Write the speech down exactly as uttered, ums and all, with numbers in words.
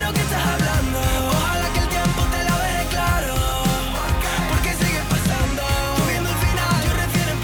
lo que estás hablando. Ojalá que el tiempo te lo deje claro, porque sigue pasando.